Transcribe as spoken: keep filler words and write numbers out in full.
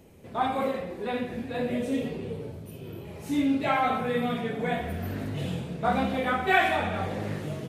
Quand les musiques, si nous avons vraiment de ouais, par exemple, il y a personne.